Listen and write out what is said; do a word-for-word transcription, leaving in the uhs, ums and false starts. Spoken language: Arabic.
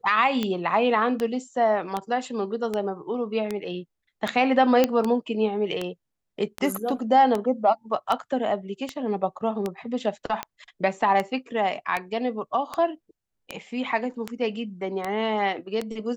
عيل عيل عنده لسه ما طلعش من البيضة زي ما بيقولوا، بيعمل ايه؟ تخيلي ده اما يكبر ممكن يعمل ايه. التيك توك بالظبط. ده انا بجد أكبر اكتر ابلكيشن انا بكرهه، ما بحبش افتحه. بس على فكرة على الجانب الاخر في حاجات مفيدة جدا، يعني أنا بجد